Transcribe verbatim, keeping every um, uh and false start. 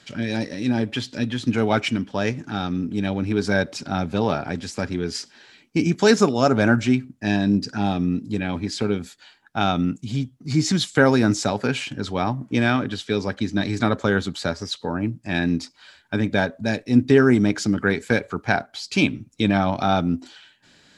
I, I you know, I just I just enjoy watching him play. Um, you know, when he was at uh, Villa, I just thought he was he, he plays with a lot of energy, and um, you know, he's sort of um, he he seems fairly unselfish as well. You know, it just feels like he's not he's not a player who's obsessed with scoring, and I think that that in theory makes him a great fit for Pep's team. You know. Um,